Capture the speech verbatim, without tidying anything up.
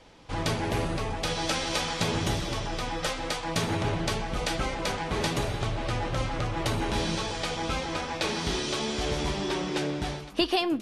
He came